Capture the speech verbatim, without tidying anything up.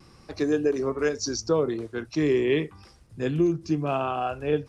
anche delle ricorrenze storiche, perché nell'ultima nel